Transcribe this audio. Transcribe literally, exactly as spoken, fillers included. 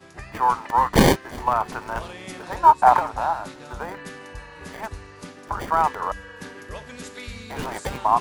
Jordan Brooks is left in this. Is he not after that? Do they? First rounder, right? Usually a team op.